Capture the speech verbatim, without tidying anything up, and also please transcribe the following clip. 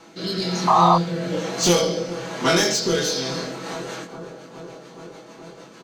So, my next question